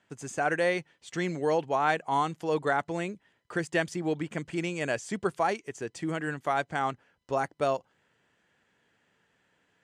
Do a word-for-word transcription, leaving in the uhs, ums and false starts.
It's a Saturday, streamed worldwide on Flow Grappling. Chris Dempsey will be competing in a super fight. It's a two hundred five pound black belt